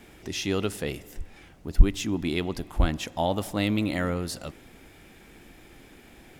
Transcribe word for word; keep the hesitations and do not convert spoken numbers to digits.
the shield of faith, with which you will be able to quench all the flaming arrows of